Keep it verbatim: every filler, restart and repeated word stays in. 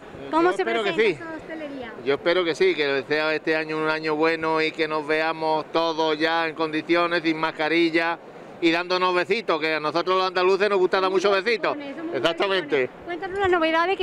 ¿Cómo se presenta esta hostelería? Yo espero que sí, que sea este año un año bueno y que nos veamos todos ya en condiciones, sin mascarilla y dándonos besitos, que a nosotros los andaluces nos gusta dar muchos besitos. Exactamente. Cuéntanos las novedades.